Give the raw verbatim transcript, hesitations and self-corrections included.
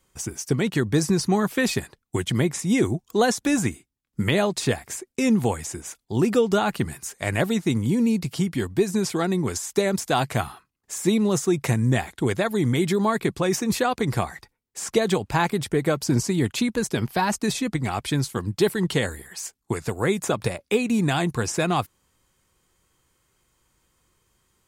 to make your business more efficient, which makes you less busy. Mail checks, invoices, legal documents, and everything you need to keep your business running with Stamps dot com. Seamlessly connect with every major marketplace and shopping cart. Schedule package pickups and see your cheapest and fastest shipping options from different carriers, with rates up to eighty-nine percent off.